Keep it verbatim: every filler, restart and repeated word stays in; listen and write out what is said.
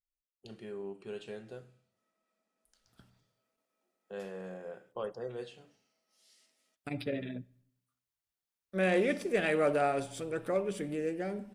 È più, più recente. E poi te invece? Anche... Beh, io ti direi, guarda, sono d'accordo sugli illegal,